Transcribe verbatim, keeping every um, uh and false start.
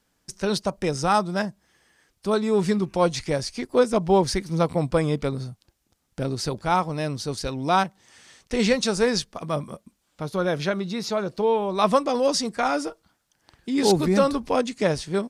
O trânsito tá pesado, né? Tô ali ouvindo o podcast. Que coisa boa, você que nos acompanha aí pelo, pelo seu carro, né? No seu celular. Tem gente, às vezes, pastor Leve, já me disse, olha, tô lavando a louça em casa e escutando o podcast, viu?